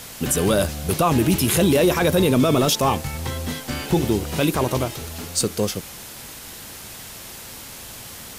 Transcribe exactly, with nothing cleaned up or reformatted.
متزوقه بطعم بيتي يخلي اي حاجه تانية جنبها ملهاش طعم. كوك دور خليك على طبيعتك. ستاشر